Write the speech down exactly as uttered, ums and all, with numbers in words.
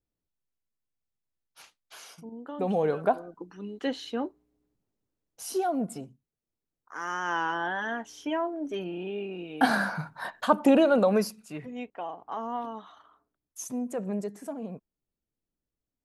너무 중간고사를 어려운가? 모르고 문제 시험? 시험지. 아, 시험지. 답 들으면 너무 쉽지. 그니까, 아, 진짜 문제 투성이.